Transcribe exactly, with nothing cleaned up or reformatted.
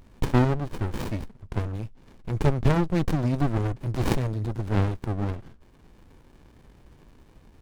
pulled with her feet upon me, and compelled me to leave the road and descend into the valley for water.